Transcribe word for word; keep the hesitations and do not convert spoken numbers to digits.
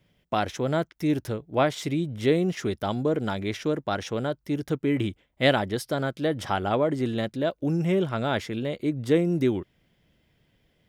पार्श्वनाथ तीर्थ वा श्री जैन श्वेतांबर नागेश्वर पार्श्वनाथ तीर्थ पेढी हें राजस्थानांतल्या झालावाड जिल्ल्यांतल्या उन्हेल हांगा आशिल्लें एक जैन देवूळ.